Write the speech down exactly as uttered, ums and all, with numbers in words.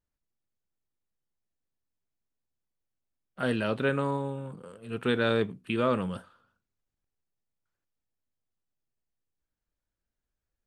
Ah, y la otra no. El otro era de privado nomás.